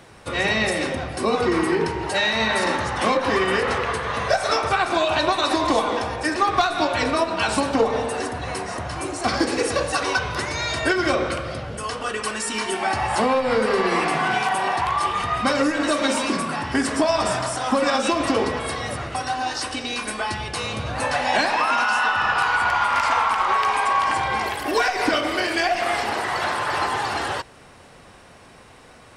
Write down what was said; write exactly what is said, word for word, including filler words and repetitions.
Eh, ok. Eh, ok. It's not bad for a non-Azonto. It's not bad for a non-Azonto. Here we go. Nobody wanna see you back. Oh. Man ripped up his, his pass for the Azonto. Eh? Wait a minute.